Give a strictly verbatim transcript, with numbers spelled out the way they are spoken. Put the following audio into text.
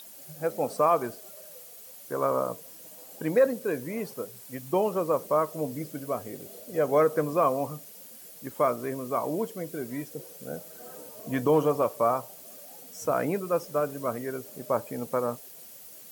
responsáveis pela primeira entrevista de Dom Josafá como bispo de Barreiras. E agora temos a honra de fazermos a última entrevista, né, de Dom Josafá, saindo da cidade de Barreiras e partindo para